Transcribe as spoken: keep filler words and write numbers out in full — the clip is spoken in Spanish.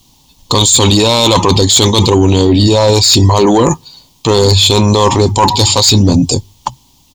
Consolidada la protección contra vulnerabilidades y malware, proveyendo reportes fácilmente.